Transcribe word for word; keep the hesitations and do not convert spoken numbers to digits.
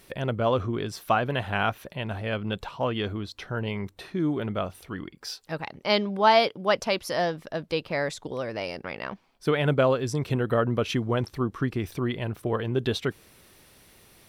Annabella, who is five and a half, and I have Natalia, who is turning two in about three weeks. Okay. And what what types of, of daycare or school are they in right now? So Annabella is in kindergarten, but she went through pre-K three and four in the district.